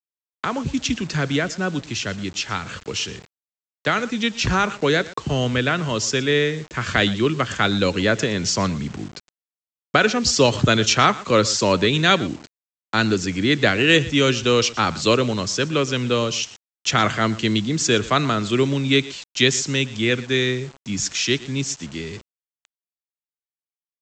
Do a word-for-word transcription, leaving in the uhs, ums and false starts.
اما هیچی تو طبیعت نبود که شبیه چرخ باشه. در نتیجه چرخ باید کاملا حاصل تخیل و خلاقیت انسان می بود. برایش هم ساختن چرخ کار ساده ای نبود. اندازه‌گیری دقیق احتیاج داشت، ابزار مناسب لازم داشت. چرخ هم که میگیم صرفاً منظورمون یک جسم گرد دیسک شکل نیست دیگه.